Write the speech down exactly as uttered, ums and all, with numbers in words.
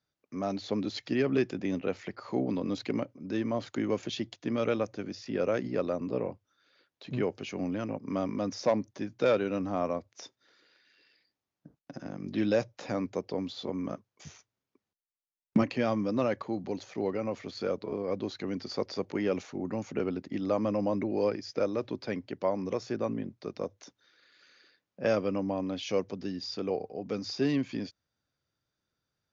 Men som du skrev lite i din reflektion då, nu ska man, det är, man ska ju vara försiktig med att relativisera elände då, tycker mm. jag personligen då. Men, men samtidigt är det ju den här att eh, det är ju lätt hänt att de som, man kan ju använda den här koboltfrågan då för att säga att då, då ska vi inte satsa på elfordon för det är väldigt illa. Men om man då istället då tänker på andra sidan myntet att även om man kör på diesel och, och bensin finns